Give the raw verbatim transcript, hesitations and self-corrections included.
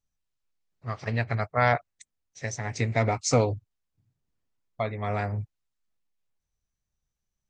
Makanya kenapa saya sangat cinta bakso kalau di Malang.